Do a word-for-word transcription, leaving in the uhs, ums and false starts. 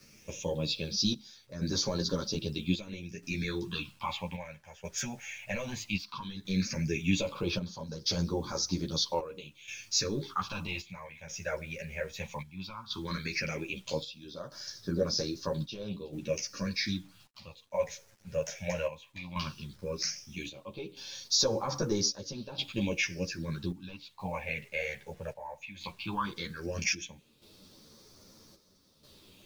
form, as you can see. And this one is going to take in the username, the email, the password one, and the password two, and all this is coming in from the user creation form that Django has given us already. So after this, now you can see that we inherited from user, so we want to make sure that we import user. So we're going to say from Django dot country dot auth dot models, we want to import user. Okay, so after this, I think that's pretty much what we want to do. Let's go ahead and open up our Fuse dot P Y and run through some